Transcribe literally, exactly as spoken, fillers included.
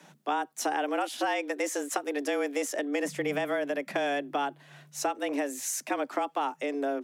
But, uh, and we're not saying that this is something to do with this administrative error that occurred, but something has come a cropper in the